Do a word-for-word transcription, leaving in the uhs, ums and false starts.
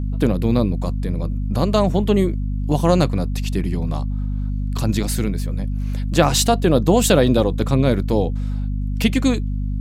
っていうのはどうなるのかっていうのがだんだん本当に分からなくなってきているような感じがするんですよね。じゃあ明日っていうのはどうしたらいいんだろうって考えると、結局